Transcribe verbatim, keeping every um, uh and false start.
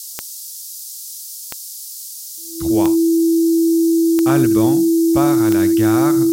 trois. Alban part à la gare